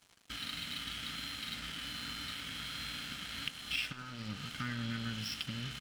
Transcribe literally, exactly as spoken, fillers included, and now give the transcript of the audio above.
Sure, I don't remember this game.